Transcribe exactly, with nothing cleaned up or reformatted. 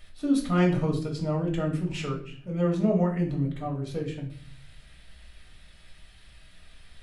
Sue's kind hostess now returned from church, and there was no more intimate conversation.